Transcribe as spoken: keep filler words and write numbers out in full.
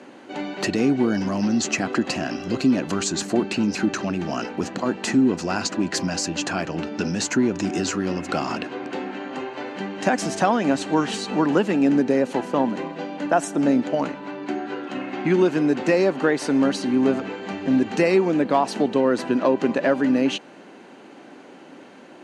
Today we're in Romans chapter ten, looking at verses fourteen through twenty-one, with part two of last week's message titled, The Mystery of the Israel of God. The text is telling us we're, we're living in the day of fulfillment. That's the main point. You live in the day of grace and mercy. You live in the day when the gospel door has been opened to every nation.